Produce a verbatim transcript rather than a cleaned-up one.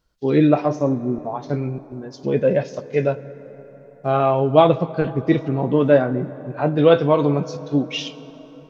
وايه اللي حصل عشان اسمه ايه ده يحصل كده. آه، وبقعد افكر كتير في الموضوع ده يعني، لحد دلوقتي برضه ما نسيتهوش.